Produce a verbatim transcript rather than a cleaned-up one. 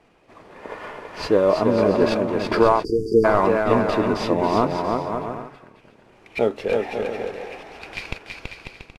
So I'm going to just, just drop it down, down into the salon. Okay. okay.